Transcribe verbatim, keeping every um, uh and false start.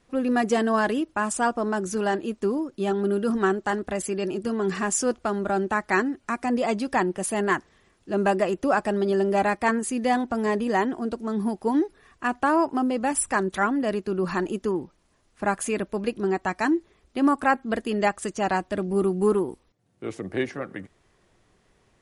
dua puluh lima Januari, pasal pemakzulan itu yang menuduh mantan presiden itu menghasut pemberontakan akan diajukan ke Senat. Lembaga itu akan menyelenggarakan sidang pengadilan untuk menghukum atau membebaskan Trump dari tuduhan itu. Fraksi Republik mengatakan Demokrat bertindak secara terburu-buru.